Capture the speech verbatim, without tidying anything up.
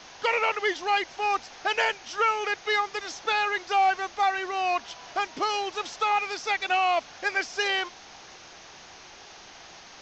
got it onto his right foot, and then drilled it beyond the despairing dive of Barry Roach, and Pools have started the second half in the same